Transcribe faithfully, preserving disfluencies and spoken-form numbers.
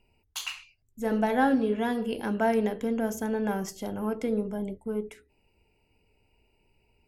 Zambarau ni rangi ambayo inapendwa sana na wasichana wote nyumbani kwetu.